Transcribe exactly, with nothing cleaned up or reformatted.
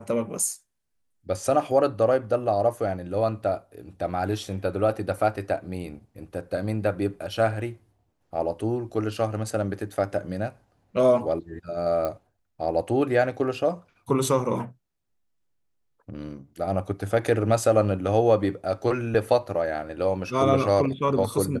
مرتبك بس. بس انا حوار الضرايب ده اللي اعرفه، يعني اللي هو انت انت معلش، انت دلوقتي دفعت تأمين، انت التأمين ده بيبقى شهري على طول، كل شهر مثلا بتدفع تأمينات، اه، ولا على طول يعني كل شهر؟ كل شهر اه. مم. لا انا كنت فاكر مثلا اللي هو بيبقى كل فترة، يعني اللي هو مش لا لا كل لا، شهر، كل شهر هو كل بتخصم